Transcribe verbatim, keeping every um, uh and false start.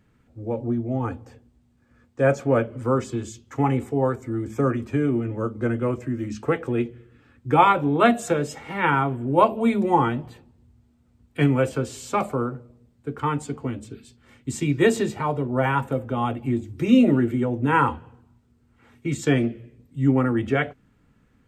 what we want. That's what verses twenty-four through thirty-two, and we're going to go through these quickly. God lets us have what we want and lets us suffer the consequences. You see, this is how the wrath of God is being revealed now. He's saying, you want to reject?